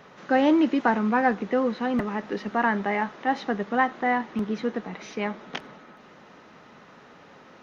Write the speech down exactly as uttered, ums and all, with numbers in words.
Kajennipibar on vägagi tõhus ainevahetuse parandaja, rasvade põletaja ning isude pärssija.